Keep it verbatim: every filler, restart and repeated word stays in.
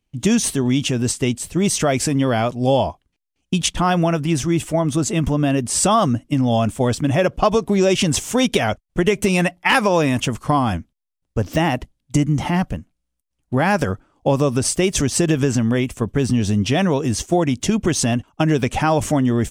reduced the reach of the state's three strikes and you're out law. Each time one of these reforms was implemented, some in law enforcement had a public relations freakout, predicting an avalanche of crime. But that didn't happen. Rather, although the state's recidivism rate for prisoners in general is forty-two percent under the California